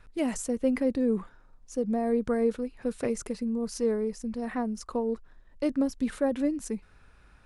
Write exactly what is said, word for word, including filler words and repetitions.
"Yes, I think I do," said Mary bravely, her face getting more serious and her hands cold. "It must be Fred Vincy."